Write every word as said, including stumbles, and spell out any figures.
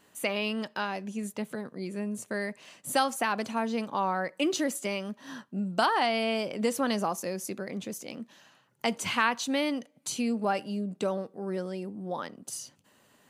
saying uh, these different reasons for self-sabotaging are interesting, but this one is also super interesting. Attachment to what you don't really want.